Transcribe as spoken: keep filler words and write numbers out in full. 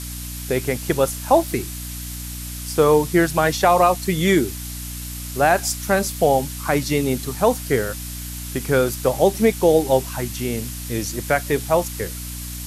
They can keep us healthy. So here's my shout out to you. Let's transform hygiene into healthcare, because the ultimate goal of hygiene is effective healthcare.